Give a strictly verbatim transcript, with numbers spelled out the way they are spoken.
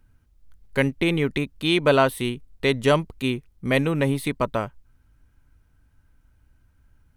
Continuity ਕੀ ਬਲਾ ਸੀ ਤੇ jump ਕੀ, ਮੈਨੂੰ ਨਹੀਂ ਸੀ ਪਤਾ.